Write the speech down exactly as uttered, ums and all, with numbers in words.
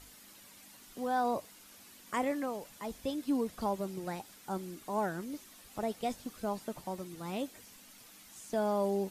Well, I don't know. I think you would call them le- um arms, but I guess you could also call them legs. So